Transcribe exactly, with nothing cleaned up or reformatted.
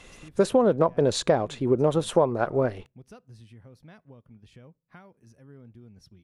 If this one had not been a scout, he would not have swum that way. What's up? This is your host, Matt. Welcome to the show. How is everyone doing this week?